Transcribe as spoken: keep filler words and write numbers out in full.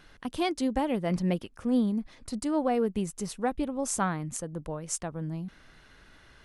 I can't do better than to make it clean, to do away with these disreputable signs, said the boy stubbornly.